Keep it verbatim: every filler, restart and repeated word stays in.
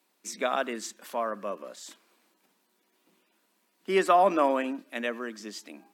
God is far above us. He is all-knowing and ever-existing.